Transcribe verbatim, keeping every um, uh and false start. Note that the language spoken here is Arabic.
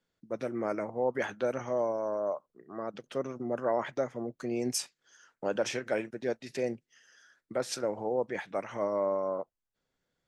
بدل ما لو هو بيحضرها مع الدكتور مرة واحدة فممكن ينسى، ما يقدرش يرجع للفيديوهات دي تاني. بس لو هو بيحضرها